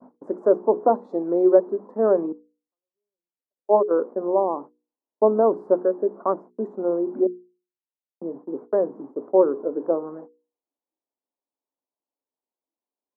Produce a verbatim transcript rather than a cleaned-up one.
Successful faction may erect a tyranny, order, and law. Well, no, sucker could constitutionally be a to the friends and supporters of the government.